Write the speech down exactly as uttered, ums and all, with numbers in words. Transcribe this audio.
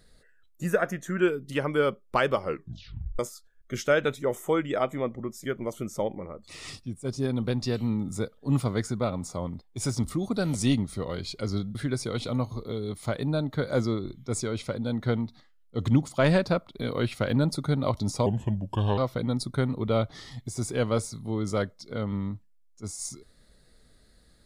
Diese Attitüde, die haben wir beibehalten. Das gestaltet natürlich auch voll die Art, wie man produziert und was für einen Sound man hat. Jetzt seid ihr eine Band, die hat einen sehr unverwechselbaren Sound. Ist das ein Fluch oder ein Segen für euch? Also das Gefühl, dass ihr euch auch noch äh, verändern könnt, also dass ihr euch verändern könnt, äh, genug Freiheit habt, äh, euch verändern zu können, auch den Sound von Bukahara verändern zu können? Oder ist das eher was, wo ihr sagt, ähm, das